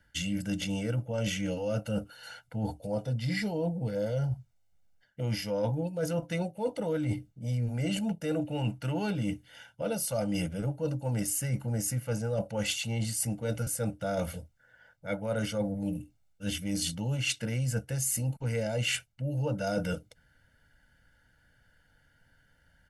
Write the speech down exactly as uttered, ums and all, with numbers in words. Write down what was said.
dívida, dinheiro com a agiota por conta de jogo, é. Eu jogo, mas eu tenho controle. E mesmo tendo controle, olha só, amiga, eu quando comecei, comecei fazendo apostinhas de cinquenta centavos. Agora eu jogo às vezes dois, três, até cinco reais por rodada.